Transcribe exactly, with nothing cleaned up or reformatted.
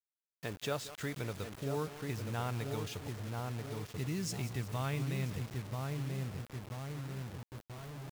and just treatment of the poor is non-negotiable. It is a divine mandate.